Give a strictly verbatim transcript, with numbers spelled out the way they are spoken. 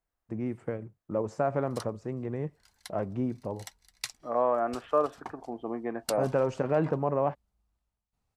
تجيب فعلا لو الساعة فعلا بخمسين جنيه هتجيب طبعا. اه يعني الشهر سكة خمسمية جنيه فعلا. انت لو اشتغلت مرة واحدة